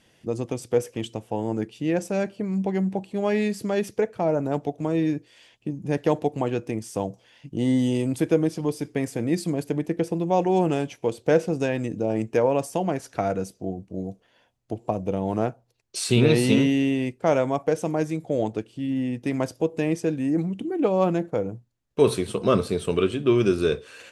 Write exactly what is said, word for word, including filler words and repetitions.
das outras peças que a gente tá falando aqui, essa é aqui um pouquinho, um pouquinho mais, mais precária, né? Um pouco mais, que requer um pouco mais de atenção. E não sei também se você pensa nisso, mas também tem a questão do valor, né? Tipo, as peças da, N- da Intel, elas são mais caras por, por, por padrão, né? E Sim, sim. aí, cara, é uma peça mais em conta, que tem mais potência ali, é muito melhor, né, cara? Pô, sem, som- mano, sem sombra de dúvidas, é.